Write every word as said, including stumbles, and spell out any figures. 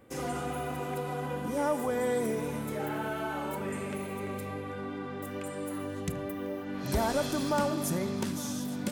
Yahweh, Yahweh, God of the mountains,